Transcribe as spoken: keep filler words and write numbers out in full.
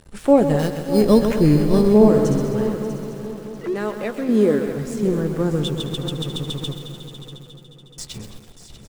Before that, we oak tree on Lawrence land. Now every year I see my brothers